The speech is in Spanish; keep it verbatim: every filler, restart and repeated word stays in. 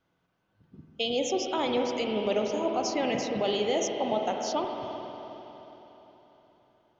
En esos años en numerosas ocasiones su validez como taxón